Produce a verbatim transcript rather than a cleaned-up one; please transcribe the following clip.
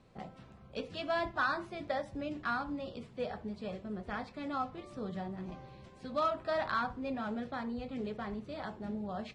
इसके बाद पाँच से दस मिनट आपने इससे अपने चेहरे पर मसाज करना और फिर सो जाना है। सुबह उठकर आपने नॉर्मल पानी या ठंडे पानी से अपना मुंह वॉश